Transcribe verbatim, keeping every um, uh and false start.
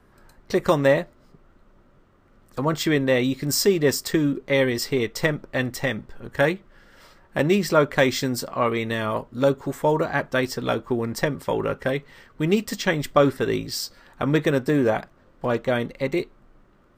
Click on there, and once you're in there you can see there's two areas here, temp and temp, okay, and these locations are in our local folder, app data local and temp folder. Okay, we need to change both of these, and we're going to do that by going edit,